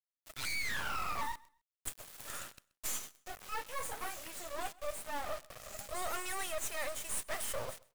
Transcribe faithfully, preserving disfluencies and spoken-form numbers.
The podcasts aren't usually like this, though. Well, Amelia's here, and she's special.